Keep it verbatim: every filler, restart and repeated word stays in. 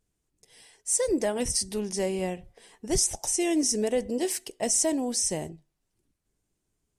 Sanda i tetteddu Lezzayer? D asteqsi i nezmer ad d-nefk ass-a n wussan.